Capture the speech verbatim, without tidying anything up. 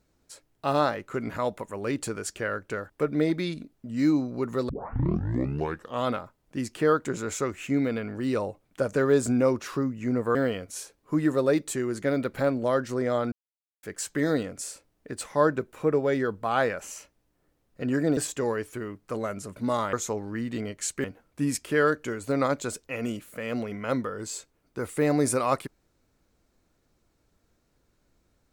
I couldn't help but relate to this character, but maybe you would relate like Anna. These characters are so human and real that there is no true universe experience. Who you relate to is going to depend largely on experience. It's hard to put away your bias, and you're going to see the story through the lens of my universal reading experience. These characters, they're not just any family members. They're families that occupy